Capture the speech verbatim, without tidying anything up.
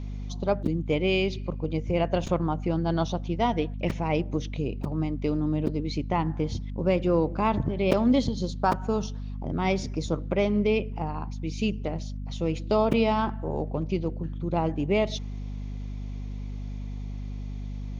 mostra o interés por coñecer a transformación da nosa cidade e fai pois, que aumente o número de visitantes. O vello cárcere é un deses espazos, ademais, que sorprende as visitas, a súa historia, o contido cultural diverso,